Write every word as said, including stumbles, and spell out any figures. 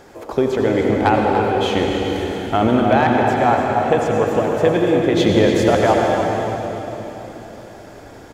Cleats are going to be compatible with this shoe. Um, in the back, it's got hits of reflectivity in case you get stuck out